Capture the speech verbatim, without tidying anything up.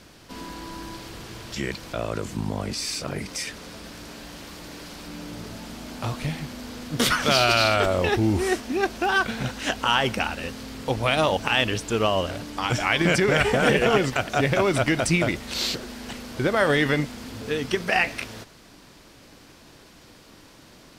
Get out of my sight. Okay. uh, I got it. Well, I understood all that. I, I did too. It was, it was good T V. Is that my Raven? Uh, get back.